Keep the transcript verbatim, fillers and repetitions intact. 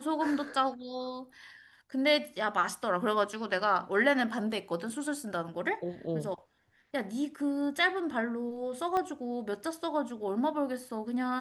소금도 짜고. 근데 야 맛있더라. 그래가지고 내가 원래는 반대했거든 수술 쓴다는 거를. 어, 어. 그래서 야 니 그 짧은 발로 써가지고 몇 자 써가지고 얼마 벌겠어. 그냥